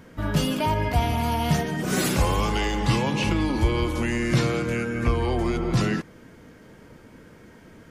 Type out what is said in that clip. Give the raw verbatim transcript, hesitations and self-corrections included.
Be that bad. Honey, don't you love me and you know it makes